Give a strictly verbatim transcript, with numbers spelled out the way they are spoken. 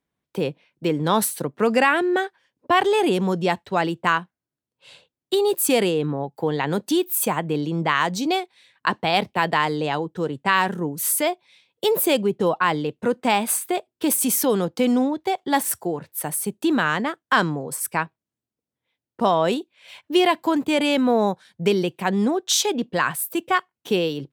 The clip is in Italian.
del nostro programma parleremo di attualità. Inizieremo con la notizia dell'indagine aperta dalle autorità russe in seguito alle proteste che si sono tenute la scorsa settimana a Mosca. Poi vi racconteremo delle cannucce di plastica che il